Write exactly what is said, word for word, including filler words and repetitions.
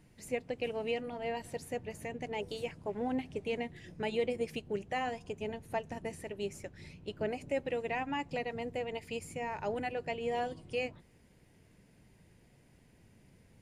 Es cierto que el gobierno debe hacerse presente en aquellas comunas que tienen mayores dificultades, que tienen faltas de servicio. Y con este programa claramente beneficia a una localidad que